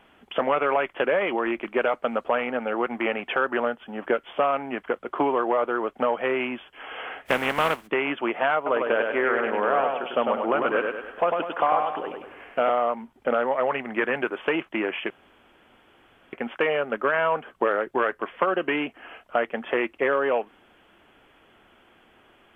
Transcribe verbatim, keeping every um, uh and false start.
some weather like today where you could get up in the plane and there wouldn't be any turbulence, and you've got sun, you've got the cooler weather with no haze, and the amount of days we have like that here anywhere else are somewhat limited, plus it's costly. Um, and I, I won't even get into the safety issue. I can stay on the ground where I, where I prefer to be. I can take aerial